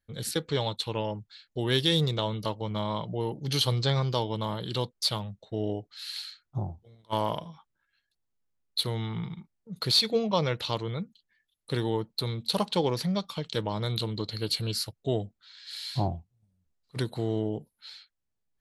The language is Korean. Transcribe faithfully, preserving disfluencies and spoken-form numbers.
에스에프 영화처럼 뭐 외계인이 나온다거나 뭐 우주 전쟁한다거나 이렇지 않고 어, 뭔가 좀 그 시공간을 다루는 그리고 좀 철학적으로 생각할 게 많은 점도 되게 재밌었고 어, 그리고